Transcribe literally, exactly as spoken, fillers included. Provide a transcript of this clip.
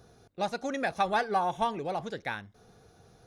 รอสักครู่นี่หมายความว่ารอห้องหรือว่ารอผู้จัดการ